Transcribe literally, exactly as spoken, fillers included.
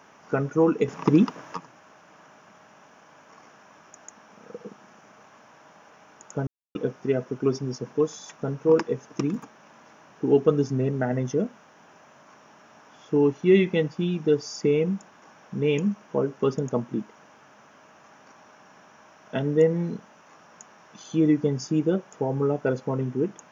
control F three. Control F three after closing this, of course. Control F three to open this name manager. So here you can see the same name called person complete, and then here you can see the formula corresponding to it.